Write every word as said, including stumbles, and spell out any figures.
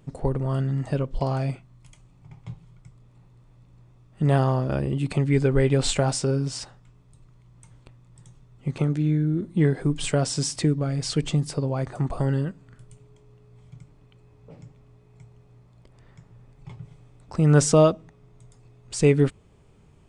chord one and hit apply. And now uh, you can view the radial stresses. You can view your hoop stresses too by switching to the Y component. Clean this up, save your